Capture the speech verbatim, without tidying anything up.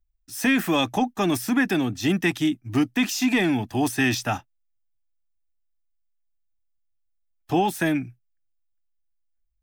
政府は国家のすべての人的・物的資源を統制した。当選。